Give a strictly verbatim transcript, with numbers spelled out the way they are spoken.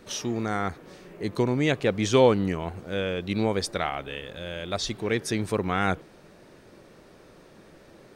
Su una economia che ha bisogno eh, di nuove strade, eh, la sicurezza informatica,